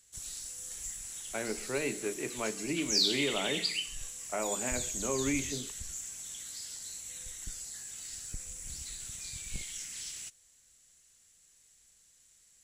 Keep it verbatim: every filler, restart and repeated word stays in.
I'm afraid that if my dream is realized, I'll have no reason.